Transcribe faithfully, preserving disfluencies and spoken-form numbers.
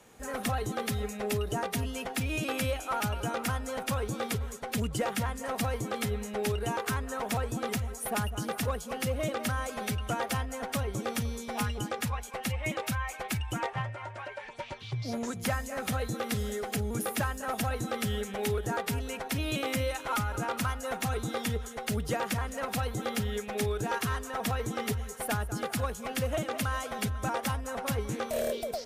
होई मोरा दिल के अरमान होई उजहान होई मोरा आन होई साची कहिले माई परान होई उजान होई उसान होई मोरा दिल के अरमान होई उजहान होई मोरा आन होई साची कहिले माई परान होई।